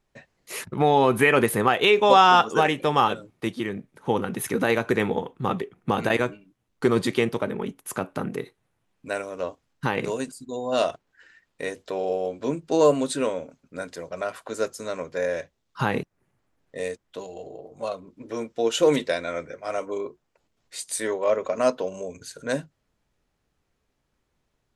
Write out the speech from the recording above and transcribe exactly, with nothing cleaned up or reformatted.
もうゼロですね。まあ、英語ほ、ほぼはゼロ。割とまあ、うん。できる方なんですけど、大学でも、まあ、べまあ、うんう大学ん。の受験とかでも使ったんで、なるほど。はい。ドイツ語は、えっと、文法はもちろん、なんていうのかな、複雑なので、はい。えっと、まあ、文法書みたいなので学ぶ必要があるかなと思うんですよね。